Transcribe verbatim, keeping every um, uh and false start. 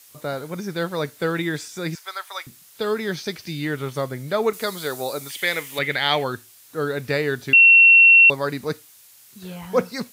that. What is he there for? Like thirty or he's been there for like thirty or sixty years or something. No one comes there. Well, in the span of like an hour or a day or two, I've already like. Yeah. What do you